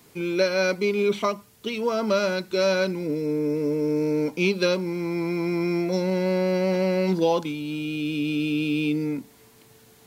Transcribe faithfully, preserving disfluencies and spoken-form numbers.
إلا بالحق وما كانوا إذا منظرين